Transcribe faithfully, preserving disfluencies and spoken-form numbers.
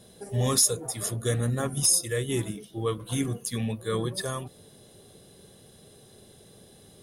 Mose ati vugana n Abisirayeli ubabwire uti umugabo cyangwa